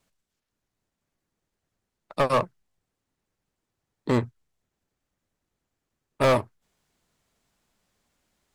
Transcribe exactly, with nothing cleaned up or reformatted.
اه. مم. اه.